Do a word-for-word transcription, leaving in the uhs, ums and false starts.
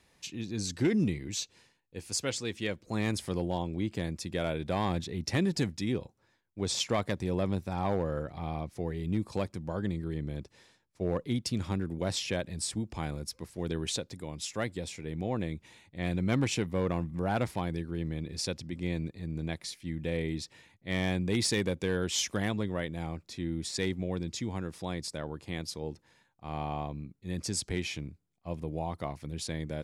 is good news, if especially if you have plans for the long weekend to get out of Dodge. A tentative deal was struck at the eleventh hour uh, for a new collective bargaining agreement for eighteen hundred WestJet and Swoop pilots before they were set to go on strike yesterday morning. And a membership vote on ratifying the agreement is set to begin in the next few days. And they say that they're scrambling right now to save more than two hundred flights that were canceled um, in anticipation of the walk-off. And they're saying that